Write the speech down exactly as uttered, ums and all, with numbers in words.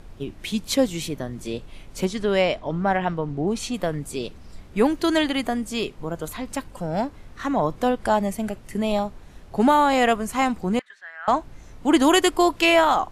비춰주시던지 제주도에 엄마를 한번 모시던지 용돈을 드리던지 뭐라도 살짝쿵 하면 어떨까 하는 생각 드네요. 고마워요 여러분. 사연 보내주세요. 우리 노래 듣고 올게요.